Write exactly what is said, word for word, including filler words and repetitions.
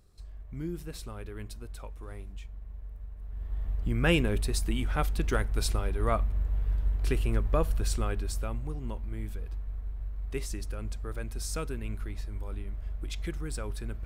Move the slider into the top range. You may notice that you have to drag the slider up. Clicking above the slider's thumb will not move it. This is done to prevent a sudden increase in volume, which could result in a